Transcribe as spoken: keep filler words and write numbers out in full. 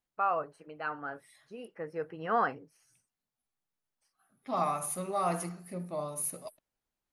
Pode me dar umas dicas e opiniões? Posso, lógico que eu posso.